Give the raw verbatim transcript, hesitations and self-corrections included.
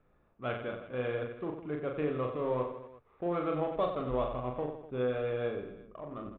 Verkligen. Eh, stort lycka till och så får vi väl hoppas ändå att han har fått eh, ja, men,